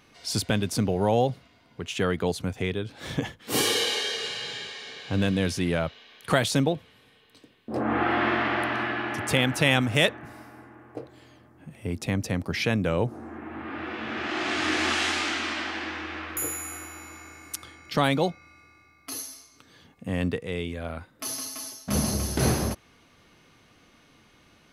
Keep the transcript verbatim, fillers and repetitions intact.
suspended cymbal roll, which Jerry Goldsmith hated. And then there's the uh, crash cymbal. The tam-tam hit. A tam-tam crescendo. Triangle. And a... Uh,